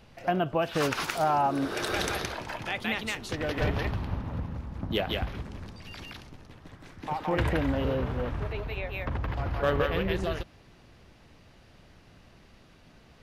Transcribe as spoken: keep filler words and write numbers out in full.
In the bushes. Um. Back in action. Go, go, go. Yeah. Yeah. forty-two meters. Moving here. Bro, we're in the zone.